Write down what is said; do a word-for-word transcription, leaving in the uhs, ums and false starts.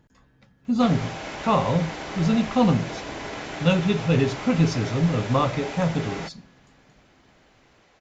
His uncle, Karl, was an economist, noted for his criticism of market capitalism.